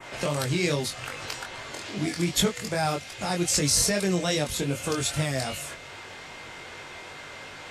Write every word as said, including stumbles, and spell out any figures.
On our heels, we, we took about, I would say, seven layups in the first half.